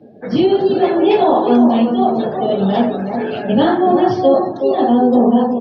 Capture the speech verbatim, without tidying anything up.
じゅうにばんでの案内となっております。番号なしと好きな番号が